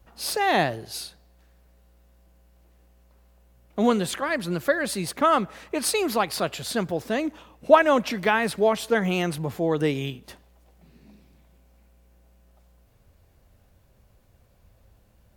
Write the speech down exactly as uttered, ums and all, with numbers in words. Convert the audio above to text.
says. And when the scribes and the Pharisees come, it seems like such a simple thing. Why don't you guys wash their hands before they eat?